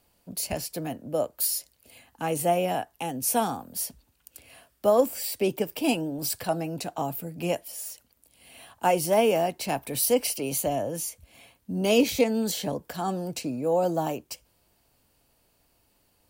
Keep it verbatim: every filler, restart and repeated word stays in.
Testament books, Isaiah and Psalms. Both speak of kings coming to offer gifts. Isaiah chapter sixty says, "Nations shall come to your light."